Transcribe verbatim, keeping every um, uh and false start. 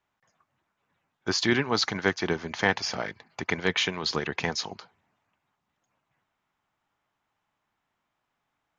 The student was convicted of infanticide; the conviction was later cancelled.